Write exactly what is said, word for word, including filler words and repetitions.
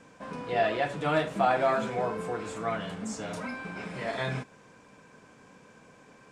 Yeah, you have to donate five dollars or more before this run ends, so... Yeah, and...